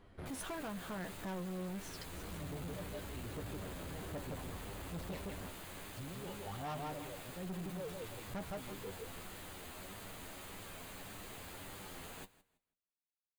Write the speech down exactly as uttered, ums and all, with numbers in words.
'Tis heart on heart thou rulest.